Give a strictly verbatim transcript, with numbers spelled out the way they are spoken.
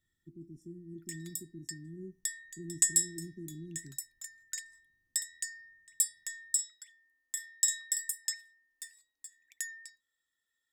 Contratación altamente personal registrada íntegramente.